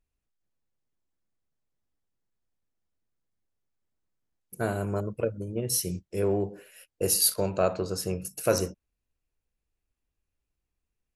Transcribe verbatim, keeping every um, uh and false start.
Ah, mano, pra mim é assim. Eu, esses contatos, assim, fazer